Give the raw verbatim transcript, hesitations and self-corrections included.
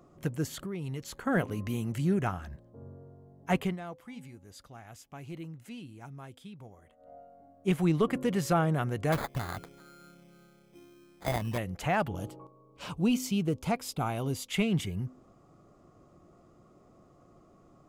of the screen it's currently being viewed on. I can now preview this class by hitting V on my keyboard. If we look at the design on the desktop and then tablet, we see the text style is changing